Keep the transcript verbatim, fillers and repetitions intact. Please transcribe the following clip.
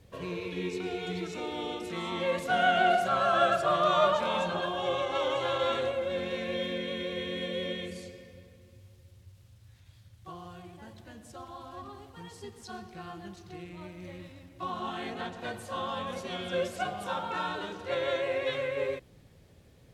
Sits a gallant Dave. By that bedside sits a gallant Dave.